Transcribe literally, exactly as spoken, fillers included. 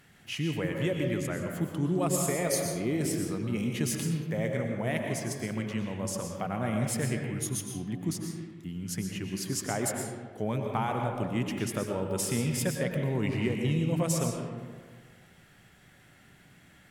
é viabilizar no futuro o acesso desses ambientes que integram um ecossistema de inovação paranaense a recursos públicos e incentivos fiscais com amparo na política estadual da ciência, tecnologia e inovação,